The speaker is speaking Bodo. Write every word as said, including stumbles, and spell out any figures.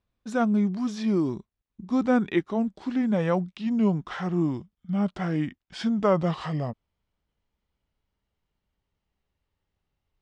मोजाङै बुजियो। गोदान एकाउन्ट खुलिनायाव गिनो ओंखारो, नाथाय सिन्था दाखालाम।